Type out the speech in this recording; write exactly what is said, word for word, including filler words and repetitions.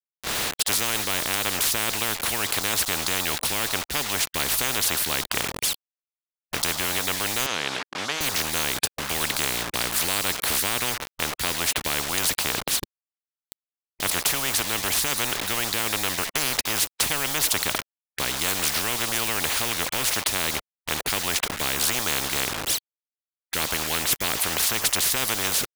Designed by Adam Sadler, Corey Konieczny, and Daniel Clark, and published by Fantasy Flight Games. And debuting at number nine, Mage Knight board game by Vlada Kovatel and published by WizKids. After two weeks at number seven, going down to number eight is Terra Mystica by Jens Drogemuller and Helge Ostertag and published by Z-Man Games. Dropping one spot from six to seven is